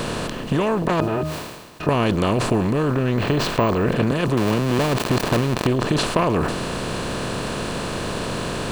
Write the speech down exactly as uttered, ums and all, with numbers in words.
Your brother tried now for murdering his father, and everyone loved his having killed his father.